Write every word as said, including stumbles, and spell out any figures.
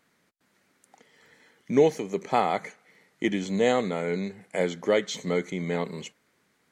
North of the park, it is now known as Great Smoky Mountains.